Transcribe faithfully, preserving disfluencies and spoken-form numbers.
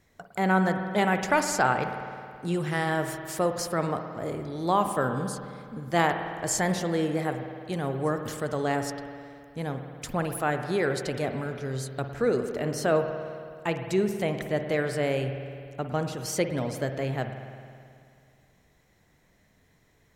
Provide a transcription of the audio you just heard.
And on the antitrust side, you have folks from uh, law firms that essentially have, you know, worked for the last, you know, twenty-five years to get mergers approved. And so I do think that there's a, a bunch of signals that they have